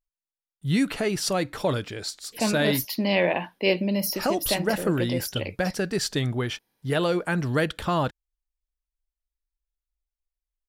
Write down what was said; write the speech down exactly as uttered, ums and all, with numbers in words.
U K psychologists say the administrative helps referees to better distinguish yellow and red card